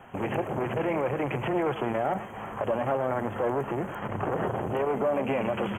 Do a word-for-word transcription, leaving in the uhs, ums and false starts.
We're, we're hitting, we're hitting continuously now. I don't know how long I can stay with you. There we've gone again. That was